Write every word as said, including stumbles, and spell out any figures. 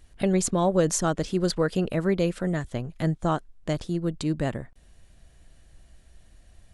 Henry Smallwood saw that he was working every day for nothing and thought that he would do better.